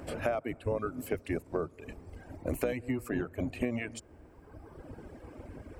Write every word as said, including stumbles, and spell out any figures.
happy two hundred fiftieth birthday, and thank you for your continued